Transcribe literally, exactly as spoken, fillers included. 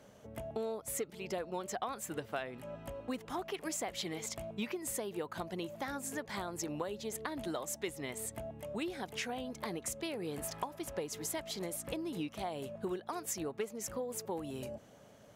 Or simply don't want to answer the phone. With Pocket Receptionist, you can save your company thousands of pounds in wages and lost business. We have trained and experienced office-based receptionists in the U K who will answer your business calls for you.